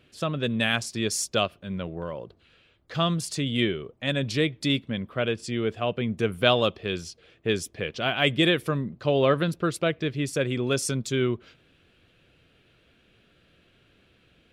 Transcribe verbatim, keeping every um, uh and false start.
some of the nastiest stuff in the world, comes to you, and a Jake Diekman credits you with helping develop his his pitch. I, I get it from Cole Irvin's perspective. He said he listened to